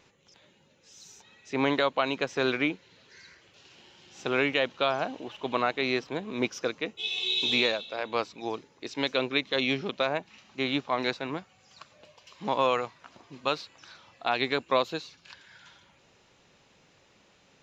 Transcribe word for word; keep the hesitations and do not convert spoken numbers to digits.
Cement और पानी का सैलरी सैलरी टाइप का है, उसको बना के ये इसमें मिक्स करके दिया जाता है बस गोल। इसमें कंक्रीट का यूज होता है डीजी फाउंडेशन में। और बस आगे का प्रोसेस